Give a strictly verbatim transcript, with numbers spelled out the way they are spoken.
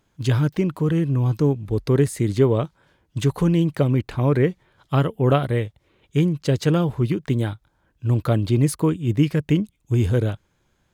ᱡᱟᱦᱟᱸᱛᱤᱱ ᱠᱚᱨᱮ ᱱᱚᱶᱟ ᱫᱚ ᱵᱚᱛᱚᱨᱮ ᱥᱤᱨᱡᱟᱹᱣᱟ ᱡᱚᱠᱷᱚᱱ ᱤᱧ ᱠᱟᱹᱢᱤ ᱴᱷᱟᱶ ᱨᱮ ᱟᱨ ᱚᱲᱟᱜ ᱨᱮ ᱤᱧ ᱪᱟᱪᱟᱞᱟᱣ ᱦᱩᱭᱩᱜ ᱛᱤᱧᱟᱹ ᱱᱚᱝᱠᱟᱱ ᱡᱤᱱᱤᱥ ᱠᱚ ᱤᱫᱤ ᱠᱟᱛᱮᱧ ᱩᱭᱦᱟᱹᱨᱟ ᱾